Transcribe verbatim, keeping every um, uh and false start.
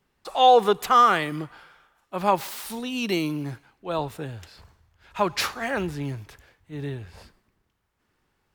all the time of how fleeting wealth is, how transient it is.